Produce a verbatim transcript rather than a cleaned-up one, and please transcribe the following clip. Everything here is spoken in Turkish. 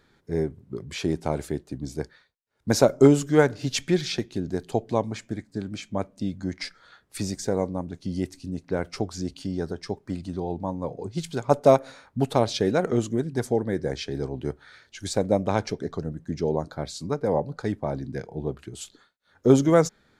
e, bir şeyi tarif ettiğimizde. Mesela özgüven hiçbir şekilde toplanmış, biriktirilmiş maddi güç, fiziksel anlamdaki yetkinlikler, çok zeki ya da çok bilgili olmanla hiçbir, hatta bu tarz şeyler özgüveni deforme eden şeyler oluyor. Çünkü senden daha çok ekonomik gücü olan karşısında devamlı kayıp halinde olabiliyorsun. Özgüven